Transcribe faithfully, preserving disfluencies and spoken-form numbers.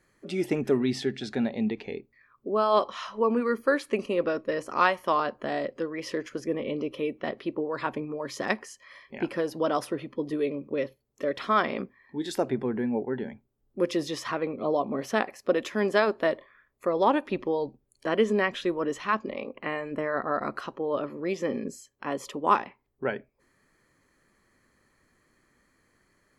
What do you think the research is going to indicate? Well, when we were first thinking about this, I thought that the research was going to indicate that people were having more sex yeah. because what else were people doing with their time? We just thought people were doing what we're doing. Which is just having a lot more sex. But it turns out that for a lot of people, that isn't actually what is happening. And there are a couple of reasons as to why. Right.